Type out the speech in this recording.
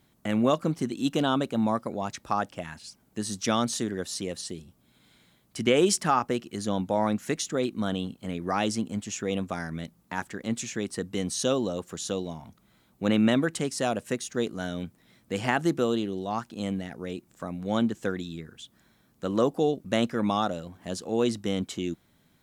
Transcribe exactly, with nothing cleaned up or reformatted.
and welcome to the Economic and Market Watch podcast. This is John Suter of C F C. Today's topic is on borrowing fixed-rate money in a rising interest rate environment after interest rates have been so low for so long. When a member takes out a fixed-rate loan, they have the ability to lock in that rate from one to thirty years. The local banker motto has always been to